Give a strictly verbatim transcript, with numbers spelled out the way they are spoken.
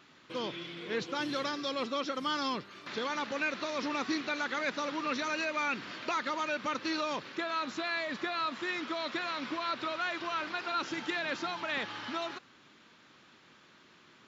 Están llorando los dos hermanos. Se van a poner todos una cinta en la cabeza. Algunos ya la llevan. Va a acabar el partido. Quedan seis, quedan cinco, quedan cuatro. Da igual, métela si quieres, hombre. Nos...